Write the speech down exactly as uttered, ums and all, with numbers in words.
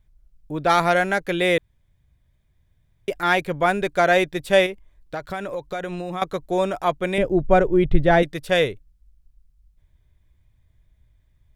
उदाहरणक लेल, जखन व्यक्ति आँखि बन्द करैत छै तखन ओकर मुँहक कोन अपने ऊपर उठि जाइत छै।